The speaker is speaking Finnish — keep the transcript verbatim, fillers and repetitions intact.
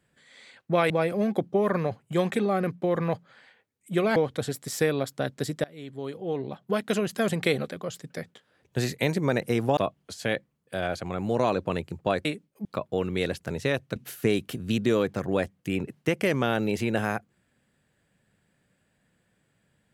Vai, vai onko porno, jonkinlainen porno, jo lähtökohtaisesti sellaista, että sitä ei voi olla, vaikka se olisi täysin keinotekoisesti tehty? No siis ensimmäinen ei vaan se äh, semmoinen moraalipaniikin paikka on mielestäni se, että fake-videoita ruvettiin tekemään, niin siinähän